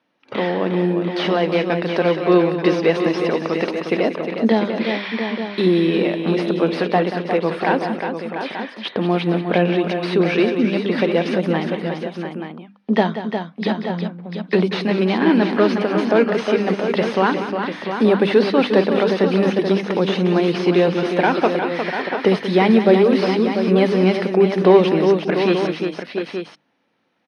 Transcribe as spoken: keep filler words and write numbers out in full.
Про человека, который был в безвестности около тридцати лет. Да, да, да. И мы с тобой обсуждали как-то его фразу, что можно прожить всю жизнь, не приходя в сознание. Да, да, я помню. Лично меня она просто настолько сильно потрясла, и я почувствовала, что это просто один из таких очень моих серьезных страхов. То есть я не боюсь не занять какую-то должность в профессии.